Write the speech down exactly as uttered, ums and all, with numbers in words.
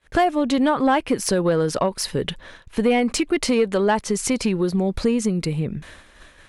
Clervaux did not like it so well as Oxford, for the antiquity of the latter city was more pleasing to him.